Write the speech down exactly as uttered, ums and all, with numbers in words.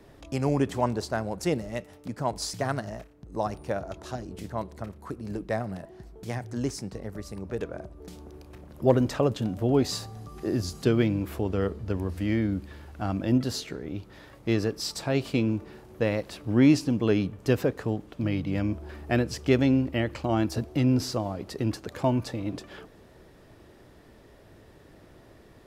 In order to understand what's in it, you can't scan it like a, a page. You can't kind of quickly look down it. You have to listen to every single bit of it. What Intelligent Voice is doing for the, the review um, industry is it's taking that reasonably difficult medium and it's giving our clients an insight into the content